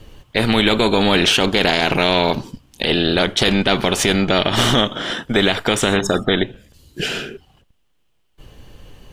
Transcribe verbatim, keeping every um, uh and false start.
Es muy loco como el Joker agarró el ochenta por ciento de las cosas de esa peli.